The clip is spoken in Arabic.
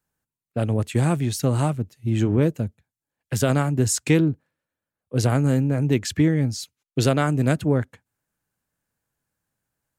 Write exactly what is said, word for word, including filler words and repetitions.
لأنه what you have you still have it. هي جواتك. إذا أنا عندي skill وإذا أنا عندي experience وإذا أنا عندي network